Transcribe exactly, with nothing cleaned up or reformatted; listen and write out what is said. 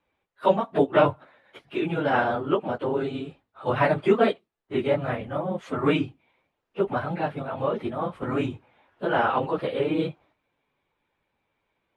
Không bắt buộc đâu, kiểu như là lúc mà tôi hồi hai năm trước ấy thì game này nó free, lúc mà hắn ra phiên bản mới thì nó free, tức là ông có thể